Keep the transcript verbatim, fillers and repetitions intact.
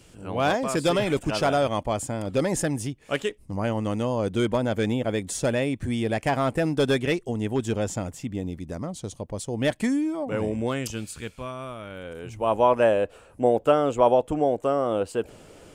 Ouais, c'est demain le coup de chaleur en passant. Demain, samedi. OK. Ouais, on en a deux bonnes à venir avec du soleil, puis la quarantaine de degrés au niveau du ressenti, bien évidemment. Ce ne sera pas ça au mercure. Ben, mais... Au moins, je ne serai pas... Euh, je vais avoir de, mon temps, je vais avoir tout mon temps... Euh, cette...